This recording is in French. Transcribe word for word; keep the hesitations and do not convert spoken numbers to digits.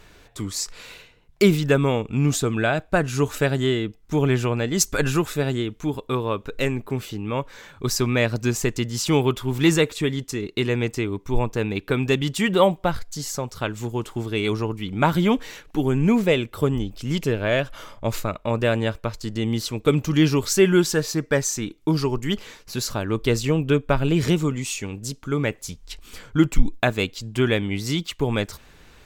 tous. Évidemment, nous sommes là, pas de jour férié pour les journalistes, pas de jour férié pour Europe N Confinement. Au sommaire de cette édition, on retrouve les actualités et la météo pour entamer. Comme d'habitude, en partie centrale, vous retrouverez aujourd'hui Marion pour une nouvelle chronique littéraire. Enfin, en dernière partie d'émission, comme tous les jours, c'est le Ça s'est passé aujourd'hui. Ce sera l'occasion de parler révolution diplomatique. Le tout avec de la musique pour mettre